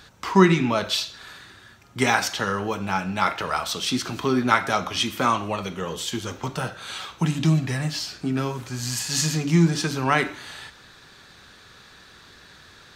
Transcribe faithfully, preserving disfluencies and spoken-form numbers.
pretty much gassed her or whatnot and knocked her out. So she's completely knocked out because she found one of the girls. She was like, what the, what are you doing, Dennis? You know, this, this isn't you, this isn't right.